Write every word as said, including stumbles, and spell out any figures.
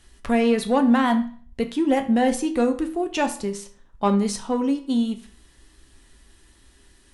Pray as one man that you let mercy go before justice on this holy eve.